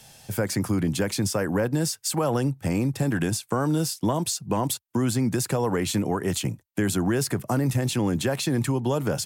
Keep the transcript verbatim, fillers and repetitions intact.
Effects include injection site redness, swelling, pain, tenderness, firmness, lumps, bumps, bruising, discoloration, or itching. There's a risk of unintentional injection into a blood vessel.